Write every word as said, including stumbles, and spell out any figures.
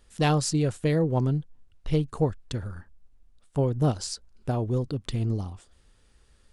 If thou see a fair woman, pay court to her, for thus thou wilt obtain love.